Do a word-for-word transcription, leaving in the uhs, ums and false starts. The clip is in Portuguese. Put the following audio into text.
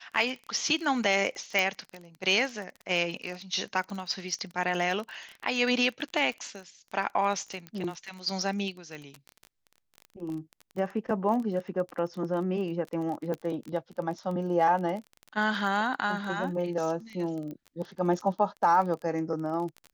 Aí, se não der certo pela empresa, é, a gente já está com o nosso visto em paralelo, aí eu iria para o Texas, para Austin, que Sim, nós temos uns amigos ali. sim. Já fica bom, que já fica próximo aos amigos, já tem um, já tem, já fica mais familiar, né? Aham, Uma coisa aham, melhor, isso assim, mesmo. um, já fica mais confortável, querendo ou não.